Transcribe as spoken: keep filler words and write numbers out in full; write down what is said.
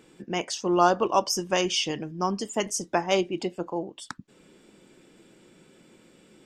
makes reliable observation of non-defensive behavior difficult.